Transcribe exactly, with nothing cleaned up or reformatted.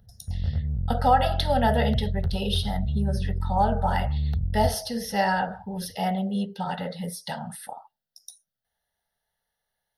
According to another interpretation, he was recalled by Bestuzhev, whose enemy plotted his downfall.